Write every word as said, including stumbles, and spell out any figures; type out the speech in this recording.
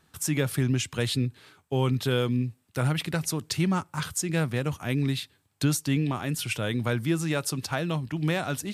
achtziger-Filme sprechen. Und ähm, dann habe ich gedacht, so Thema achtziger wäre doch eigentlich das Ding, mal einzusteigen, weil wir sie ja zum Teil noch, du mehr als ich,